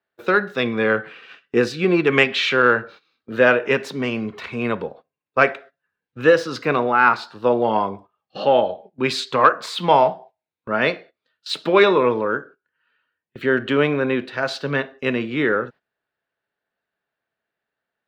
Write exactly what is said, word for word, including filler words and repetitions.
The third thing there is you need to make sure that it's maintainable. Like, this is going to last the long haul. We start small, right? Spoiler alert, if you're doing the New Testament in a year,